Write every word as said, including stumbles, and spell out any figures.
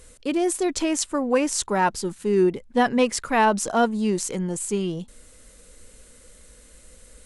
It is their taste for waste scraps of food that makes crabs of use in the sea.